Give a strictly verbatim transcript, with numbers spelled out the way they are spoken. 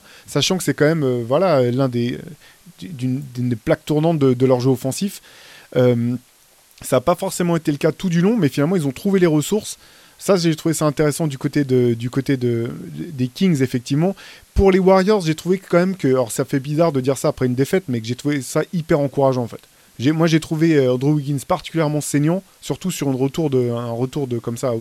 sachant que c'est quand même euh, voilà, l'un des, d'une, d'une des plaques tournantes de, de leur jeu offensif. Euh, ça n'a pas forcément été le cas tout du long, mais finalement, ils ont trouvé les ressources. Ça, j'ai trouvé ça intéressant du côté, de, du côté de, des Kings, effectivement. Pour les Warriors, j'ai trouvé quand même que... Alors, ça fait bizarre de dire ça après une défaite, mais que j'ai trouvé ça hyper encourageant, en fait. J'ai, moi, j'ai trouvé euh, Andrew Wiggins particulièrement saignant, surtout sur une retour de, un retour de, comme ça,